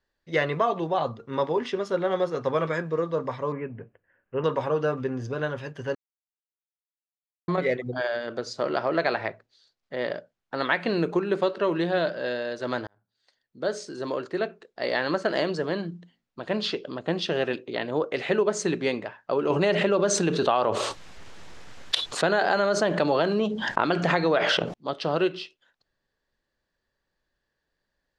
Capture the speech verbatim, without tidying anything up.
يعني بعض وبعض، ما باقولش مثلًا إن أنا مثلًا طَب أنا باحب رضا البحراوي جدًا، رضا البحراوي ده بالنسبة لي أنا في حتّة تانية. فاهمك يعني من آآ، بس هاقول هاقول لك على حاجة، آآ، أنا معاك إن كل فترة وليها آآ، زمانها، بس زي ما قُلت لك يعني مثلًا أيام زمان ما كانش ما كانش غير ال يعني هو الحلو بس اللي بينجح، أو الأغنية الحلوة بس اللي بتتعرف. فأنا أنا مثلًا كمغني عملت حاجة وحشة ما اتشهرتش.